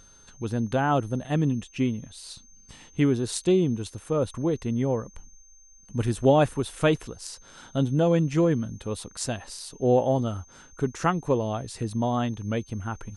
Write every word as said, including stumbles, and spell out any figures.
was endowed with an eminent genius. He was esteemed as the first wit in Europe. But his wife was faithless, and no enjoyment or success or honour could tranquillize his mind and make him happy.